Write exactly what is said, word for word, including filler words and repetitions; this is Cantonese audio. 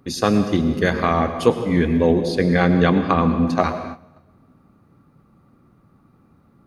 新田嘅下竹園路成晏飲下午茶